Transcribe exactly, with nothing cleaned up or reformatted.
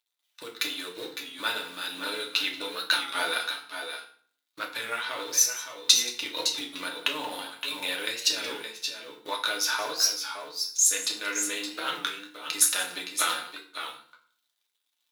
pud kiyubo malaman ma ki boma Kampala. Mapera House tye ki opid madongo ing'ere calo Workers House, Centenary Main Bank ki Stanbic Bank.